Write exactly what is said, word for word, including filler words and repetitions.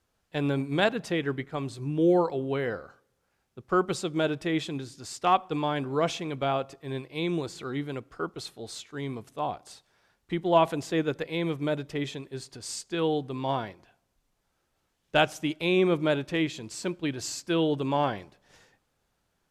and the meditator becomes more aware. The purpose of meditation is to stop the mind rushing about in an aimless or even a purposeful stream of thoughts. People often say that the aim of meditation is to still the mind. That's the aim of meditation, simply to still the mind.